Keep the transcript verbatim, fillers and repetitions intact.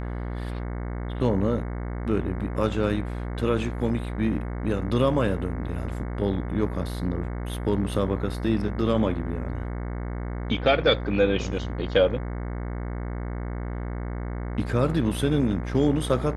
Sonra böyle bir acayip trajikomik bir ya dramaya döndü yani. Futbol yok aslında. Spor müsabakası değil de drama gibi yani. Icardi hakkında ne düşünüyorsun peki abi? Icardi bu senenin çoğunu sakat